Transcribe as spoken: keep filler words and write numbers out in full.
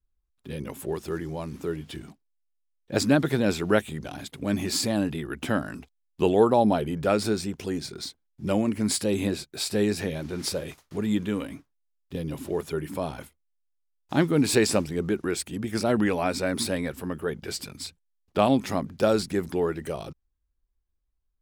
Daniel four thirty-one and thirty-two. As Nebuchadnezzar recognized when his sanity returned, the Lord Almighty does as he pleases. No one can stay his, stay his hand and say, "What are you doing?" Daniel four thirty-five. I'm going to say something a bit risky because I realize I am saying it from a great distance. Donald Trump does give glory to God.